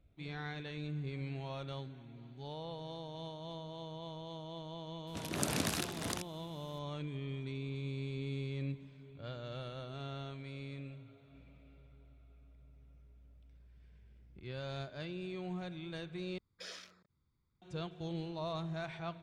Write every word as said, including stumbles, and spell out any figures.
عليهم ولا الضالين آمين. يا أيها الذين اتقوا الله حق